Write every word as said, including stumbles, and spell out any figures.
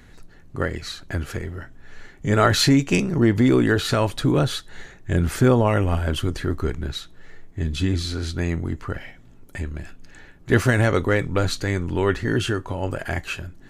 grace, and favor. In our seeking, reveal yourself to us and fill our lives with your goodness. In Jesus' name we pray. Amen. Dear friend, have a great and blessed day in the Lord. Here's your call to action.